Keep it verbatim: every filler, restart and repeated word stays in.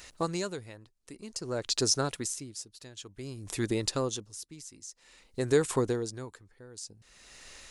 On the other hand, the intellect does not receive substantial being through the intelligible species, and therefore there is no comparison.